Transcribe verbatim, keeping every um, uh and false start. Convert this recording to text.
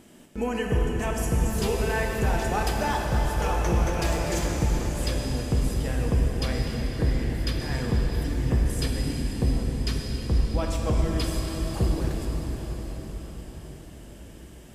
Money rooftops, so like that, what's that? Stop going like it. Yellow, white, red, narrow, like seventy. Watch for me.